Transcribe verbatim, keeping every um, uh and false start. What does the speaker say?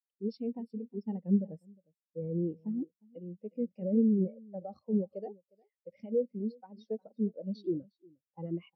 مش هينفع تسيبي الفلوس على جنب بس، يعني فاهمة؟ الفكرة كمان إن التضخُّم وكده بتخلّي الفلوس بعد شوية وقت ما بيبقى لهاش قيمة، أنا محتاجة